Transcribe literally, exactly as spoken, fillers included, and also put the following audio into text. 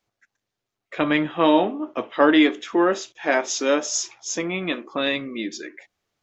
Coming home, a party of tourists pass us, singing and playing music.